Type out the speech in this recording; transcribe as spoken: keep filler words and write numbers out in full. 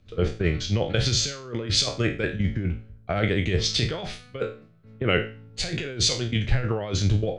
of things. Not necessarily something that you could, I guess, tick off, but, you know, take it as something you'd categorize into what